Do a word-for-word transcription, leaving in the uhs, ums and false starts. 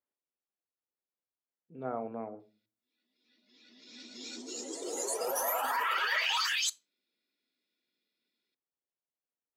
Não, não.